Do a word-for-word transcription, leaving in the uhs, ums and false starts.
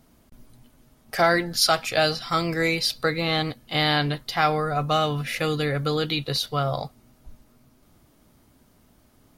Cards such as Hungry Spriggan and Tower Above show their ability to swell.